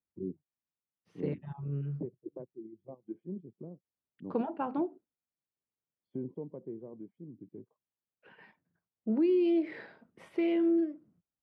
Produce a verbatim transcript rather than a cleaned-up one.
Oui, C'est, oui. hem C'est c'est pas tes genres de films, c'est cela? Non. Comment, pardon? Ce ne sont pas tes genres de films, peut-être? Oui, c'est, mmh